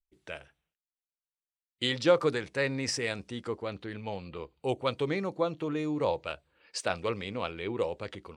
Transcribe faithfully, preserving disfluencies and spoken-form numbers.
Il gioco del tennis è antico quanto il mondo, o quantomeno quanto l'Europa, stando almeno all'Europa che conosciamo.